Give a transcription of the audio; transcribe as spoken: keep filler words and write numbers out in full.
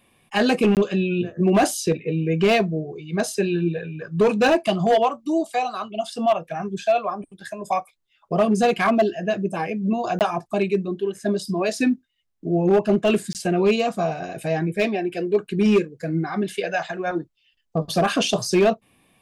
قال لك الممثل اللي جابه يمثل الدور ده كان هو برضه فعلا عنده نفس المرض، كان عنده شلل وعنده تخلف عقلي، ورغم ذلك عمل الاداء بتاع ابنه اداء عبقري جدا طول الخمس مواسم، وهو كان طالب في الثانويه، فيعني فاهم يعني كان دور كبير وكان عامل فيه اداء حلو قوي. فبصراحه الشخصيات